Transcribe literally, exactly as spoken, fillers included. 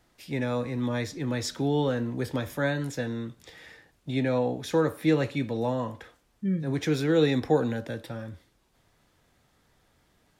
you know, in my in my school and with my friends, and, you know, sort of feel like you belonged, mm. which was really important at that time.